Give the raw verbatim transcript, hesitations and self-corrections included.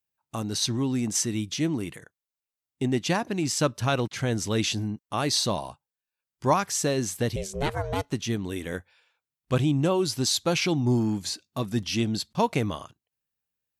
on the Cerulean City gym leader. In the Japanese subtitle translation I saw, Brock says that he's never met the gym leader, but he knows the special moves of the gym's Pokemon.